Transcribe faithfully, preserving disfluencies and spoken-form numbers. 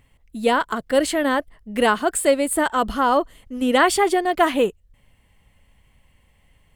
या आकर्षणात ग्राहक सेवेचा अभाव निराशाजनक आहे.